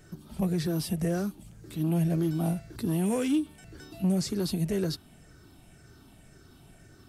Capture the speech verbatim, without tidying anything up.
porque ya se te da, que no es la misma que de hoy, no así los secretarios.